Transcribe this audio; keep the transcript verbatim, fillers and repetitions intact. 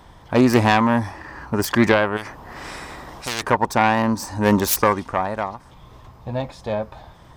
I use a hammer with a screwdriver, hit it a couple times, and then just slowly pry it off. The next step